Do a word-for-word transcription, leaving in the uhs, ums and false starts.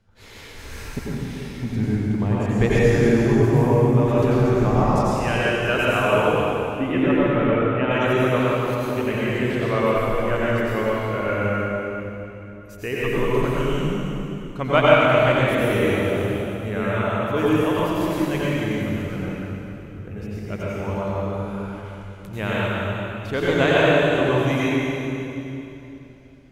Du meinst die beste Version von Rat? Ja, das auch. Die geht aber, ja, die ist noch energetisch, aber ja, das ist auch äh, State of Autonomy. Kommt weiter, die keine Idee. Ja, obwohl sie auch so viel Energie geben. Wenn es die ganze Vorhabe. Ja, ich höre mir leider